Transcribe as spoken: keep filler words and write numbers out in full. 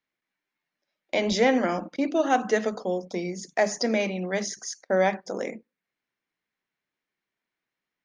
In general, people have difficulties estimating risks correctly.